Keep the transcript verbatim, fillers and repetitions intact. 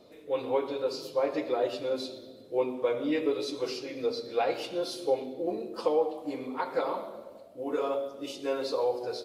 Und heute das zweite Gleichnis. Und bei mir wird es überschrieben, das Gleichnis vom Unkraut im Acker. Oder ich nenne es auch das